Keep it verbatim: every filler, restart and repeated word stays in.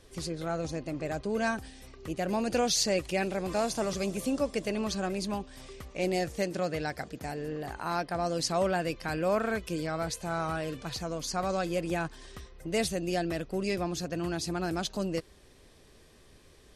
dieciséis grados de temperatura y termómetros eh, que han remontado hasta los veinticinco que tenemos ahora mismo en el centro de la capital. Ha acabado esa ola de calor que llegaba hasta el pasado sábado. Ayer ya descendía el mercurio y vamos a tener una semana además con... De